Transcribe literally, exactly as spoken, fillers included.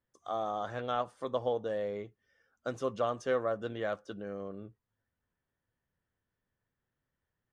uh, hang out for the whole day until Jonte arrived in the afternoon.